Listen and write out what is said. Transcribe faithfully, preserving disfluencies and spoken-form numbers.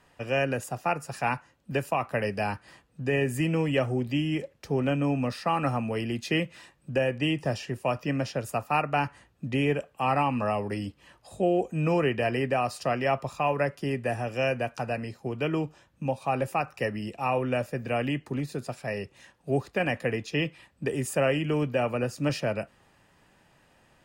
غل سفر څخه دفاع کړې ده. د زینو يهودي ټولنو مشرانو هم ویلي چې د دې تشریفاتي مشر سفر به ډیر آرام راوړي، خو نورې ډلې د استرالیا په خاوره کې د هغه د قدمي خودلو مخالفت کوي او له فدرالي پولیسو څخه غوښتنه کړې چې د اسرایلو د ولسمشر